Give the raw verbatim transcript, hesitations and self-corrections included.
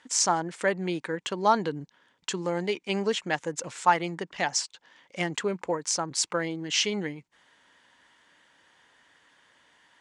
son, Fred Meeker, to London to learn the English methods of fighting the pest and to import some spraying machinery.